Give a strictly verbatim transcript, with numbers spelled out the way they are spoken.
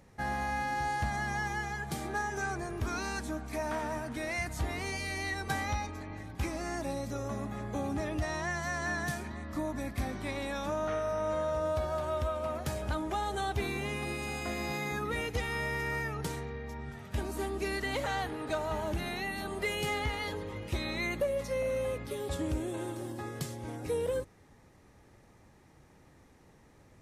말로는 부족하겠지만 그래도 오늘 난 고백할게요.